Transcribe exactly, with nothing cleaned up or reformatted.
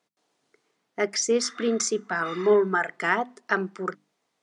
Accés principal molt marcat amb portal.